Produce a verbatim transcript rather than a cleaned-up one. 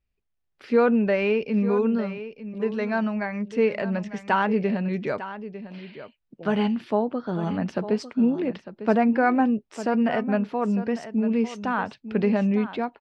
fjorten dage, en måned, dage, en lidt måned, længere nogle gange til, længere at man skal starte i det her nye job. Hvordan forbereder Hvordan man sig bedst muligt? Hvordan gør man sådan, at man får den bedst mulige start på det her nye job?